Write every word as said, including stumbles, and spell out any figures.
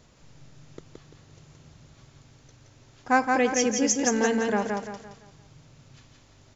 Как пройти быстро Майнкрафт?